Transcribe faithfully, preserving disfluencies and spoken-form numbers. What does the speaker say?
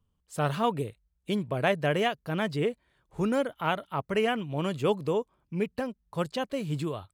ᱥᱟᱨᱦᱟᱣ ᱜᱮ ! ᱤᱧ ᱵᱟᱰᱟᱭ ᱫᱟᱲᱮᱭᱟᱜ ᱠᱟᱱᱟ ᱡᱮ ᱦᱩᱱᱟᱹᱨ ᱟᱨ ᱟᱯᱲᱮᱭᱟᱱ ᱢᱚᱱᱚᱡᱳᱜ ᱫᱚ ᱢᱤᱫᱴᱟᱝ ᱠᱷᱚᱨᱪᱟᱛᱮ ᱦᱤᱡᱩᱜᱼᱟ ᱾